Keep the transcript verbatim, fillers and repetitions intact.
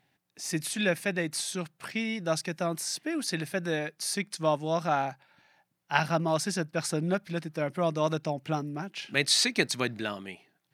c'est-tu le fait d'être surpris dans ce que tu as anticipé ou c'est le fait de... Tu sais que tu vas avoir à, à ramasser cette personne-là, puis là, tu étais un peu en dehors de ton plan de match? Bien, tu sais que tu vas être blâmé.